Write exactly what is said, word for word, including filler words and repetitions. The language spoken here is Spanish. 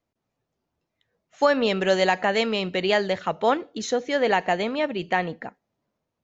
Fue miembro de la Academia Imperial de Japón y socio de la Academia Británica.